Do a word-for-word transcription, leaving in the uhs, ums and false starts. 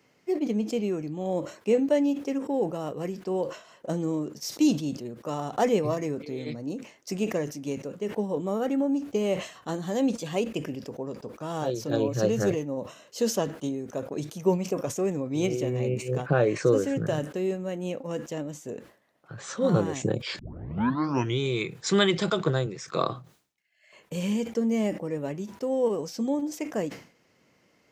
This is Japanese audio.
テレビで見てるよりも、現場に行ってる方が割と、あの、スピーディーというか、あれよあれよという間に、次から次へと。で、こう、周りも見て、あの、花道入ってくるところとか、はいはいその、それはいはい。ぞれの所作っていうか、こう、意気込みとかそういうのも見えるじゃないですか。えーはい、そそうすると、あっうですね。という間に終わっちゃいます。あ、そうなんではい。すね。なのに、そんなに高くないんですか？えーとね、これ割とお相撲の世界っ